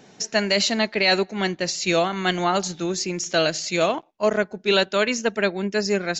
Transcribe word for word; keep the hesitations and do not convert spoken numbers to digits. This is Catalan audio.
Es tendeixen a crear documentació amb manuals d'ús i instal·lació o recopilatoris de preguntes i respostes.